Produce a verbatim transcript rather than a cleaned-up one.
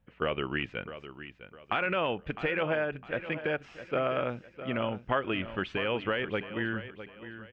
for other reasons. For other reasons. I don't know. Potato Head. I think that's uh, you know partly for sales, right? Like we're like we're